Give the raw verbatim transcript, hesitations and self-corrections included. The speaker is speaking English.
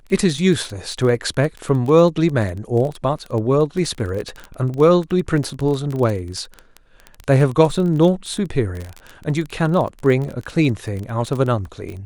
It is useless to expect from worldly men aught but a worldly spirit and worldly principles and ways. They have gotten naught superior, and you cannot bring a clean thing out of an unclean.